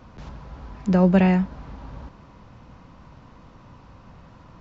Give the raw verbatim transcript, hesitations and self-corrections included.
добрая